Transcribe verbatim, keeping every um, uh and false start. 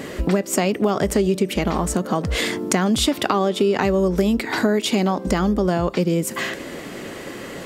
website. Well, it's a YouTube channel also called Downshiftology. I will link her channel down below. It is